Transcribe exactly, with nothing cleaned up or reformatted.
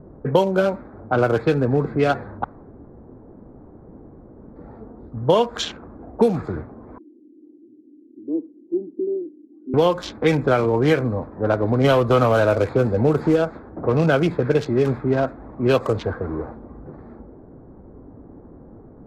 que pongan a la región de Murcia. Vox cumple. Vox cumple. Vox entra al gobierno de la Comunidad Autónoma de la región de Murcia con una vicepresidencia y dos consejerías.